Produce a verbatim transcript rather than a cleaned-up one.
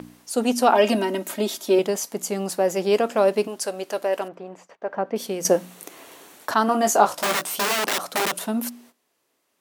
sowie zur allgemeinen Pflicht jedes bzw. jeder Gläubigen zur Mitarbeit am Dienst der Katechese. Kanon S achthundertvier und achthundertfünf